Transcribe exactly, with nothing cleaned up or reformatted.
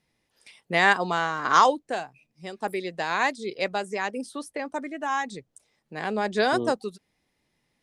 Né? Uma alta rentabilidade é baseada em sustentabilidade. Né? Não adianta Hum. tu